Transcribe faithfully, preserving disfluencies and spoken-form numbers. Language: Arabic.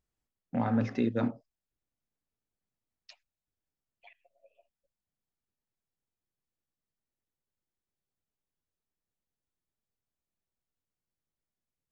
وعملت ايه بقى؟